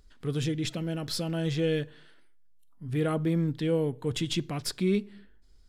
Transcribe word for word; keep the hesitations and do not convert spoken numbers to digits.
Protože když tam je napsané, že vyrábím tyjo, kočičí packy,